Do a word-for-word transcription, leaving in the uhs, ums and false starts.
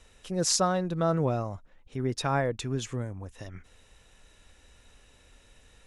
King assigned Manuel, he retired to his room with him.